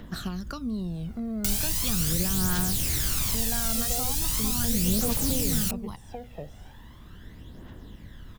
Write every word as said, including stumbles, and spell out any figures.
นะคะก็มีอืมก็อย่างเวลาเวลามาซ้อมละครอย่างนี้เขาก็ไม่มาบวช